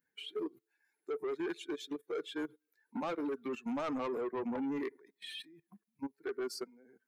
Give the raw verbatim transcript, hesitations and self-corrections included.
și îl tăvărește și îl face marele dușman al României. Și nu trebuie să ne